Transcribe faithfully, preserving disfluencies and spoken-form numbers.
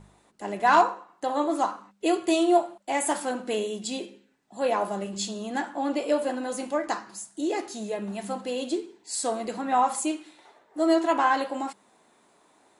Tá legal? Então vamos lá. Eu tenho essa fanpage Royal Valentina, onde eu vendo meus importados. E aqui a minha fanpage Sonho de Home Office, do meu trabalho como